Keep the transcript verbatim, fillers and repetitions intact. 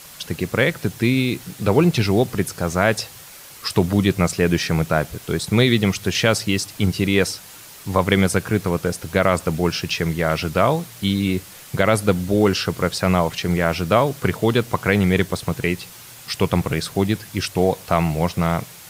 такие проекты, ты довольно тяжело предсказать, что будет на следующем этапе. То есть мы видим, что сейчас есть интерес во время закрытого теста гораздо больше, чем я ожидал, и гораздо больше профессионалов, чем я ожидал, приходят, по крайней мере, посмотреть, что там происходит и что там можно